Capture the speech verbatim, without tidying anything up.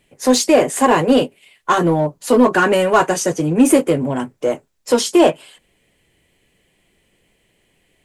そして、さらに、あの、その画面を私たちに見せてもらって、そして、